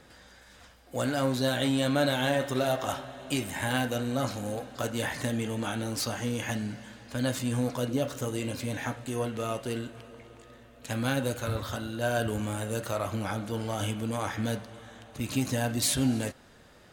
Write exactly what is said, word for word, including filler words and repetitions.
والأوزاعي منع إطلاقه، إذ هذا اللفظ قد يحتمل معنى صحيحا فنفيه قد يقتضي نفي الحق والباطل، كما ذكر الخلال ما ذكره عبد الله بن أحمد في كتاب السنة